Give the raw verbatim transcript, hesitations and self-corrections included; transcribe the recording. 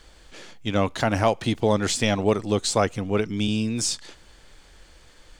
you know, kind of help people understand what it looks like and what it means.